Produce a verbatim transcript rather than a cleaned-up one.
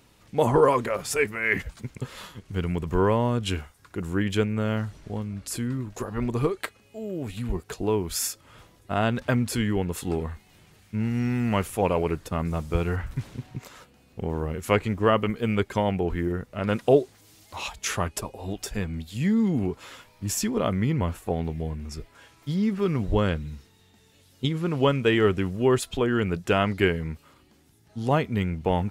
Maharaga, save me! Hit him with a barrage. Good regen there. One, two. Grab him with a hook. Oh, you were close. And M two you on the floor. Mmm, I thought I would have timed that better. Alright, if I can grab him in the combo here. And then ult. Oh, I tried to ult him. You! You see what I mean, my fallen ones? Even when... Even when they are the worst player in the damn game, Lightning Bomb